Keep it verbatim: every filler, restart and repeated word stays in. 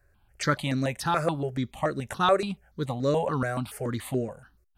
Truckee and Lake Tahoe will be partly cloudy with a low around forty-four.